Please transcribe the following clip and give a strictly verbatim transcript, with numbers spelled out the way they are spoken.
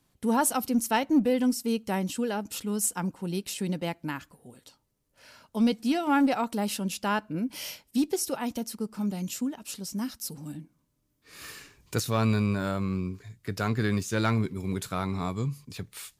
Du hast auf dem zweiten Bildungsweg deinen Schulabschluss am Kolleg Schöneberg nachgeholt. Und mit dir wollen wir auch gleich schon starten. Wie bist du eigentlich dazu gekommen, deinen Schulabschluss nachzuholen? Das war ein ähm, Gedanke, den ich sehr lange mit mir rumgetragen habe. Ich habe